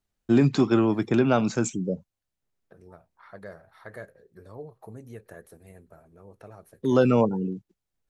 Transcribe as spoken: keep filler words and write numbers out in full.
كلمته غير هو بيكلمنا عن المسلسل ده. لا، حاجة حاجة اللي هو الكوميديا بتاعت زمان بقى، اللي هو طلعت الله زكريا. ينور عليك.